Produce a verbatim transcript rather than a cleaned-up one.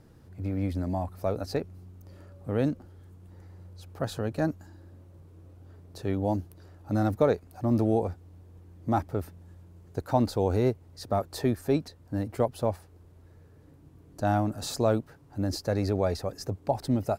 if you were using the marker float. That's it. We're in. Suppressor again. two one. And then I've got it. An underwater map of the contour here. It's about two feet and then it drops off down a slope and then steadies away. So it's the bottom of that